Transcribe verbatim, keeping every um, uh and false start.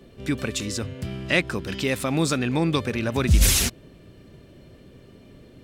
Più preciso. Ecco perché è famosa nel mondo per i lavori di precisione.